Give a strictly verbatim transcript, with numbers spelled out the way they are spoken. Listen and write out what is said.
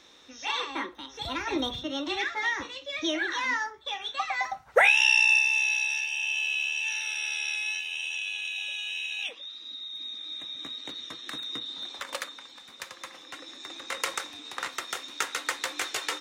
Say something, and I'll mix it into the song. Here we go. Here we go.